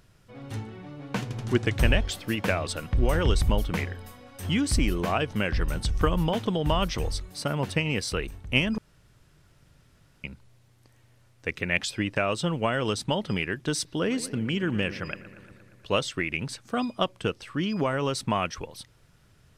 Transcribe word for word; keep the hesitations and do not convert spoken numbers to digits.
With the Connex three thousand wireless multimeter, you see live measurements from multiple modules simultaneously and the Connex three thousand wireless multimeter displays the meter measurement plus readings from up to three wireless modules.